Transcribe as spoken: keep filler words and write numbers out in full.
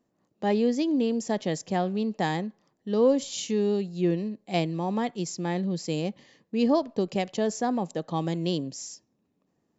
by using names such as Kelvin Tan Low Siew Nghee and Mohamed Ismail Hussain we hope to capture some of the common names